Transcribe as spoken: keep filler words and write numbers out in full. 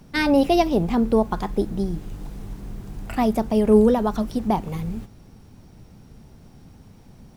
อันนี้ก็ยังเห็นทำตัวปกติดีใครจะไปรู้ล่ะว่าเขาคิดแบบนั้น